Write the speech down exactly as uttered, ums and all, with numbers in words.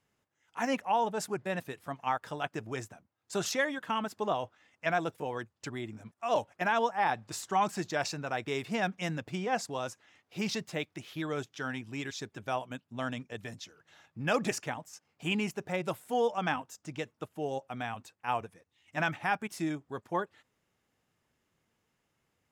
I think all of us would benefit from our collective wisdom. So share your comments below, and I look forward to reading them. Oh, and I will add, the strong suggestion that I gave him in the P S was he should take the Hero's Journey Leadership Development Learning Adventure. No discounts. He needs to pay the full amount to get the full amount out of it. And I'm happy to report